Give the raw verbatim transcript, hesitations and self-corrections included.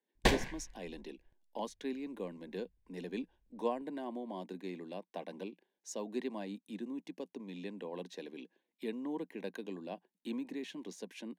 Christmas ഐലൻഡിൽ Australian government നിലവിൽ Guantanamo മാതൃകയിലുള്ള തടങ്കൽ സൗകര്യമായി ഇരുന്നൂറ്റിപ്പത്ത് million dollar ചെലവിൽ എണ്ണൂറ് കിടക്കകളുള്ള ഇമിഗ്രേഷൻ റിസപ്ഷൻ